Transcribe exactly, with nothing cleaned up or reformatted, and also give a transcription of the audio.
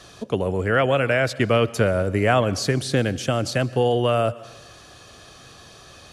Local level here. I wanted to ask you about uh, the Alan Simpson and Sean Semple uh,